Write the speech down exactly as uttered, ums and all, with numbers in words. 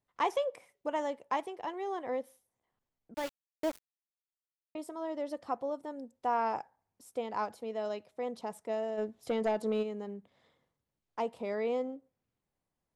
I think what I like, I think Unreal and Earth, like, they're very similar. There's a couple of them that stand out to me, though. Like, Francesca stands out to me, and then Icarian.